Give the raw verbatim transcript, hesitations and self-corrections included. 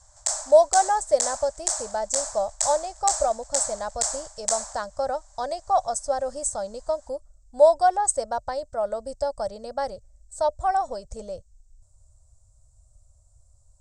ମୋଗଲ ସେନାପତି ଶିବାଜୀଙ୍କ ଅନେକ ପ୍ରମୁଖ ସେନାପତି ଏବଂ ତାଙ୍କର ଅନେକ ଅଶ୍ୱାରୋହୀ ସୈନିକଙ୍କୁ ମୋଗଲ ସେବା ପାଇଁ ପ୍ରଲୋଭିତ କରିନେବାରେ ସଫଳ ହୋଇଥିଲେ ।